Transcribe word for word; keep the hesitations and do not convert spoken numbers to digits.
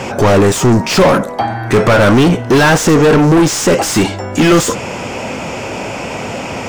¿Cuál es un short? Que para mí la hace ver muy sexy. Y los